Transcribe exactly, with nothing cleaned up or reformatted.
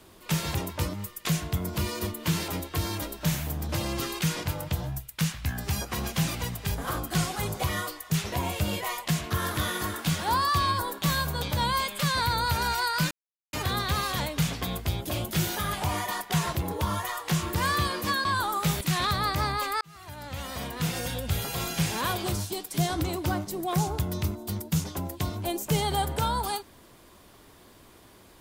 Tell me what you want instead of going